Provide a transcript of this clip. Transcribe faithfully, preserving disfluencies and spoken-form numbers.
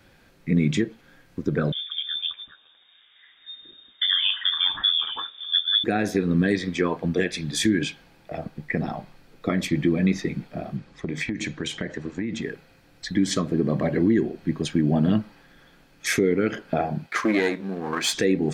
in Egypt with the bell. Guys did an amazing job on dredging the Suez uh, Canal. Can't you do anything um, for the future perspective of Egypt to do something about the real? Because we want to further um, create more stable